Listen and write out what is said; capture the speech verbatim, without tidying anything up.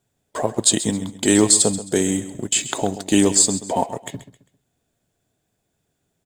property in Galston Bay which he called Galston Park.